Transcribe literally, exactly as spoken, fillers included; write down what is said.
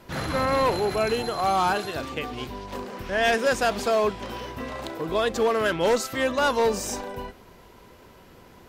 Nobody knows. Oh, I just think that hit me. As this episode, we're going to one of my most feared levels.